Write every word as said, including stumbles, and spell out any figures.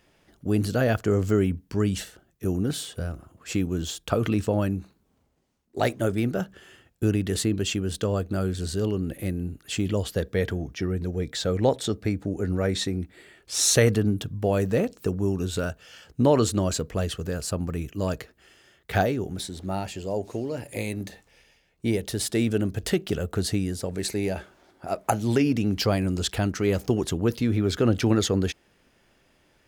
Wednesday, after a very brief illness, uh, she was totally fine late November. Early December, she was diagnosed as ill and, and she lost that battle during the week. So lots of people in racing saddened by that. The world is a, not as nice a place without somebody like Kay, or Missus Marsh as I'll call her. And, yeah, to Stephen in particular, because he is obviously a, a, a leading trainer in this country. Our thoughts are with you. He was going to join us on the show.